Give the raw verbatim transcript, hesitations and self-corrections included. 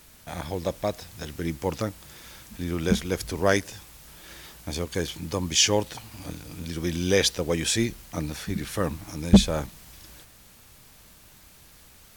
a hold up pad, that's very important, a little less left to right. I say, okay, don't be short, a little bit less than what you see, and feel it firm, and then it's a